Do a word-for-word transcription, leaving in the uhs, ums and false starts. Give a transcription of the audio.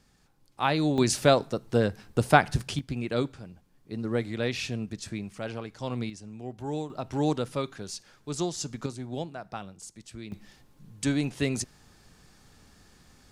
I always felt that the, the fact of keeping it open in the regulation between fragile economies and more broad, a broader focus was also because we want that balance between doing things